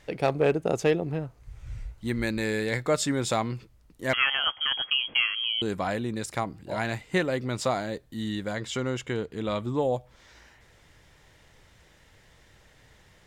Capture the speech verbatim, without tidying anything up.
kampe er det, der er tale om her? Jamen, øh, jeg kan godt sige med det samme. Jeg er Vejle i næste kamp. Jeg regner heller ikke med en sejr i hverken Sønderjyske eller Hvidovre.